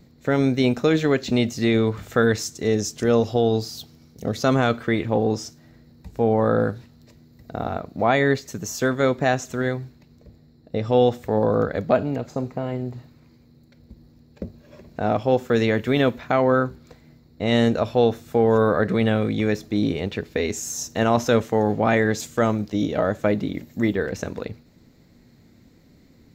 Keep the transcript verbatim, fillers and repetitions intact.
From the enclosure, what you need to do first is drill holes or somehow create holes for uh, wires to the servo pass-through, a hole for a button of some kind, a hole for the Arduino power, and a hole for Arduino U S B interface, and also for wires from the R F I D reader assembly.